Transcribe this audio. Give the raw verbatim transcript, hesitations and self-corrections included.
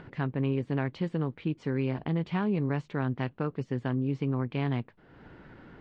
Company is an artisanal pizzeria and Italian restaurant that focuses on using organic,